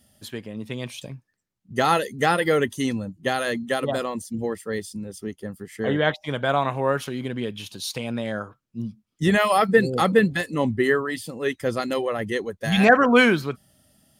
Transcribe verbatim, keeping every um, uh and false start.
this weekend? Anything interesting? Got it. Got to go to Keeneland. Got to got to yeah. bet on some horse racing this weekend for sure. Are you actually going to bet on a horse, or are you going to be a, just a stand there? You know, I've been I've been betting on beer recently because I know what I get with that. You never lose with